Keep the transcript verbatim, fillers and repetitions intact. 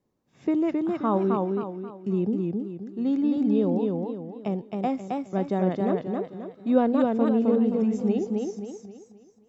Philip Howie Lim, Lily Neo, and S. Rajaratnam. You are not familiar with these names?